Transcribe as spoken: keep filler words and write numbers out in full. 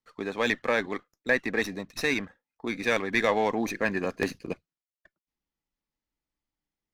kuidas valib praegu Läti presidenti Seim, kuigi seal võib iga voor uusi kandidaate esitada.